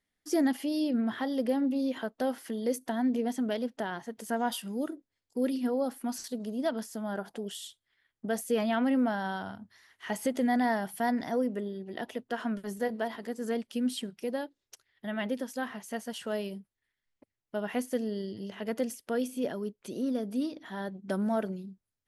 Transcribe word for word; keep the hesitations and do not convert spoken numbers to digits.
بُصّي، أنا في محل جنبي حاطاه في الlist عندي مثلًا بقى لي بتاع ستة، سبعة شهور، كوري هو في مصر الجديدة بس ما رُحتوش، بس يعني عمري ما حسيت إن أنا fan أوي بال بالأكل بتاعهم، بالذات بقى الحاجات زي الكيمشي وكده، أنا معدتي أصلها حساسة شوية، فباحس ال الحاجات الspicy أو التقيلة دي هتدمرني.